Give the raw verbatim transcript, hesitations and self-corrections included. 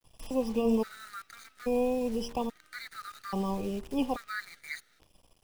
ze względu gdzieś tam i nie